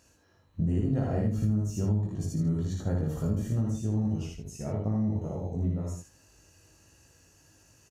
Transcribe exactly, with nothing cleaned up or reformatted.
Neben der Eigenfinanzierung gibt es die Möglichkeit der Fremdfinanzierung durch Spezialbanken oder auch Universitäten.